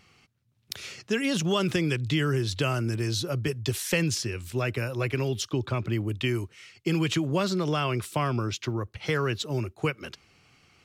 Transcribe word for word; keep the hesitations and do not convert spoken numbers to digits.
There is one thing that Deere has done that is a bit defensive, like a like an old school company would do, in which it wasn't allowing farmers to repair its own equipment.